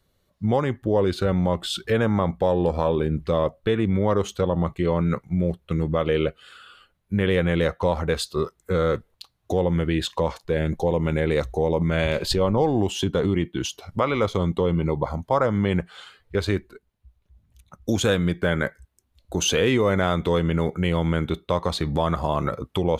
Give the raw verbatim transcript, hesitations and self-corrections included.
monipuolisemmaksi, enemmän pallohallintaa, pelimuodostelmakin on muuttunut välillä neljä neljä kaksi, kolme viisi kaksi, kolme neljä kolme, se on ollut sitä yritystä. Välillä se on toiminut vähän paremmin, ja sitten useimmiten, kun se ei ole enää toiminut, niin on menty takaisin vanhaan tulos,